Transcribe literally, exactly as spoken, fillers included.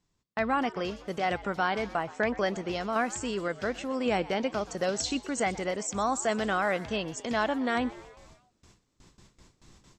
Ironically, the data provided by Franklin to the M R C were virtually identical to those she presented at a small seminar in Kings in autumn nine.